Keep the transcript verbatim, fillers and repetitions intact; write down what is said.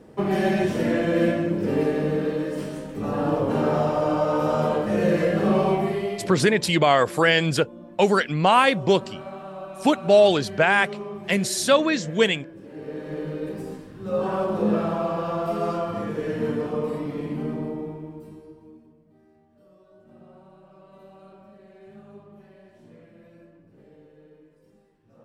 It's presented to you by our friends over at MyBookie. Football is back, and so is winning.